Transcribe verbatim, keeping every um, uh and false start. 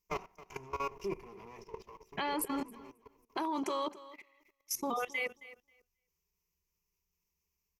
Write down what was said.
あ、あの、ピンクの長い人でしょ。あ、そう。あ、本当。それ